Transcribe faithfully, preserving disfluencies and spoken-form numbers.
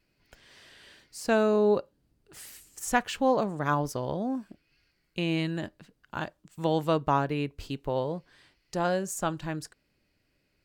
So f- sexual arousal in uh, vulva-bodied people does sometimes